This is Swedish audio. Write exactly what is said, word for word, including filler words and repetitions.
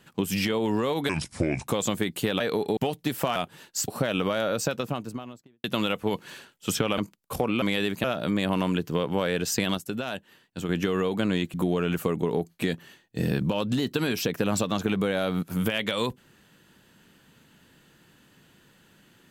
hos Joe Rogans podcast som fick hela och, och Spotify själva. Jag har sett att Framtidsmannen har skrivit lite om det där på sociala, kolla med, vi kan med honom lite, vad, vad är det senaste där. Jag såg att Joe Rogan nu gick igår eller förrgår och eh, bad lite om ursäkt, eller han sa att han skulle börja väga upp